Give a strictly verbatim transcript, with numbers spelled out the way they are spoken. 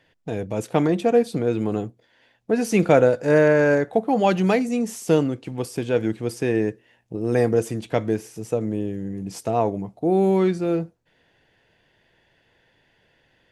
É, basicamente era isso mesmo, né? Mas assim, cara, é, qual que é o mod mais insano que você já viu, que você lembra assim de cabeça, você sabe me me listar alguma coisa?